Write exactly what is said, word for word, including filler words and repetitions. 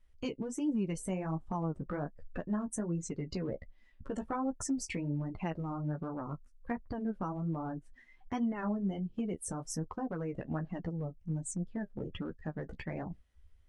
It was easy to say I'll follow the brook, but not so easy to do it, for the frolicsome stream went headlong over rocks, crept under fallen logs, and now and then hid itself so cleverly that one had to look and listen carefully to recover the trail.